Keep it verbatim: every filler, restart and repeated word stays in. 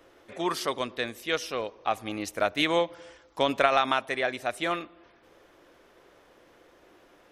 recurso contencioso administrativo contra la materialización